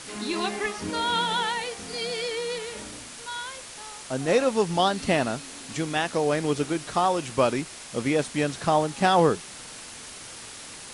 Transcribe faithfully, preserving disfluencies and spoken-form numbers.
You are precisely my thought. A native of Montana, Jim McElwain was a good college buddy of E S P N's Colin Cowherd.